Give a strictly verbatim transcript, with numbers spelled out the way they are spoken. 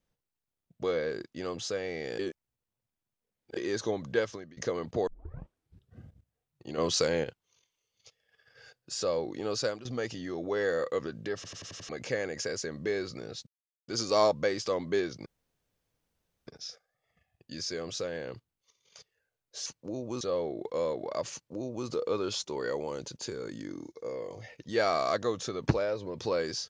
But you know what I'm saying? It, it's gonna definitely become important. You know what I'm saying? So, you know what I'm saying? I'm just making you aware of the different mechanics that's in business. This is all based on business. You see what I'm saying? What was so? Uh, I, what was the other story I wanted to tell you? Uh, yeah, I go to the plasma place,